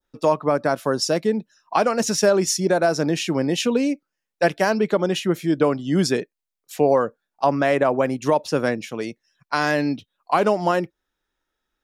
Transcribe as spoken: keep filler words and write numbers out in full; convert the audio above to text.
talk about that for a second. I don't necessarily see that as an issue initially. That can become an issue if you don't use it for Almeida when he drops eventually. And I don't mind